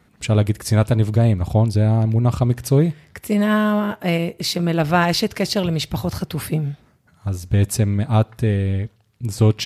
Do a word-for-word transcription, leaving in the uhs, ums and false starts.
אפשר להגיד קצינת הנפגעים, נכון? זה המונח המקצועי? קצינה שמלווה אשת קשר למשפחות חטופים. אז בעצם את זאת